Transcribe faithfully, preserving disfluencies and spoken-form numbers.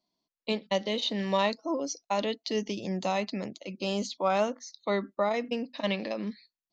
In addition, Michael was added to the indictment against Wilkes for bribing Cunningham.